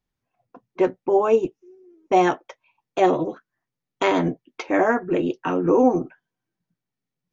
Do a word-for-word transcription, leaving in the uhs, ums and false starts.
The boy felt ill and terribly alone.